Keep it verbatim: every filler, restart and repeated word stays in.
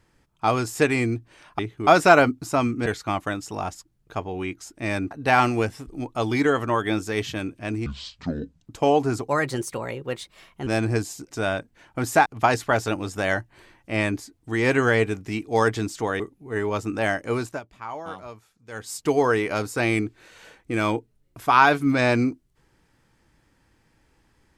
I was sitting, I was at a, some leaders conference the last couple of weeks and down with a leader of an organization, and he told his origin story, which and then his uh, vice president was there and reiterated the origin story where he wasn't there. It was the power oh. of their story of saying, you know, five men